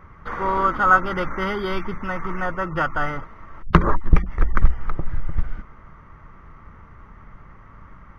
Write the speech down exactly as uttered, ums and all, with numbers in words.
को चला के देखते हैं ये कितना कितना तक जाता है।